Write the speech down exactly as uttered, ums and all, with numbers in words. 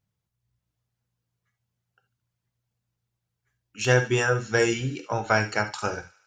J'ai bien veillé en vingt-quatre heures.